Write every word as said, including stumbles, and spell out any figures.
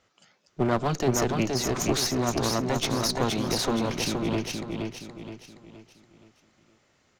Una volta in servizio fu stilato la decima squadriglia sommergibile.